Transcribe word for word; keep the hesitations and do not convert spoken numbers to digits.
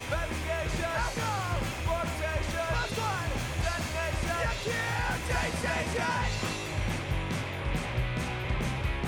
Detonation! You can't take it!